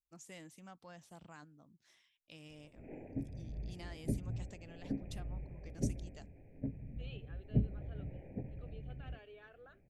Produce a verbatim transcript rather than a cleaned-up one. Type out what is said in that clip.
no sé, encima puede ser random. Eh, y, y nada, y decimos que hasta que no la escuchamos como que no se quita. Sí, a mí también me pasa lo mismo, que comienzo a tararearla